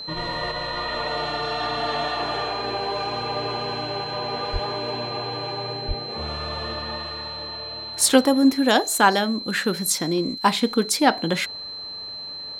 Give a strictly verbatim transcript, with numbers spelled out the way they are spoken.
শ্রোতা বন্ধুরা, সালাম ও শুভেচ্ছা নিন। আশা করছি আপনারা